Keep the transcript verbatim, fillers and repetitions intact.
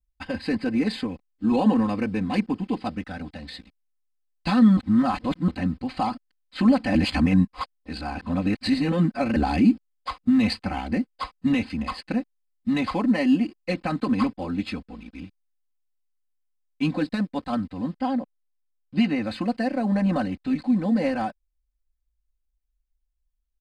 Senza di esso, l'uomo non avrebbe mai potuto fabbricare utensili. Tanto tempo fa, sulla terra non avessero relai, né strade, né finestre, né fornelli e tantomeno pollici opponibili. In quel tempo tanto lontano, viveva sulla terra un animaletto il cui nome era